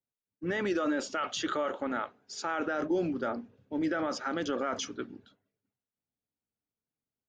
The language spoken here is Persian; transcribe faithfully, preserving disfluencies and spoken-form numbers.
نمیدانستم چی کار کنم. سردرگم بودم. امیدم از همه جا قطع شده بود.